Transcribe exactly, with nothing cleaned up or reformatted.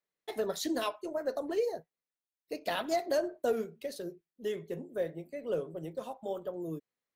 về mặt sinh học chứ không phải về tâm lý. Cái cảm giác đến từ cái sự điều chỉnh về những cái lượng và những cái hormone trong người.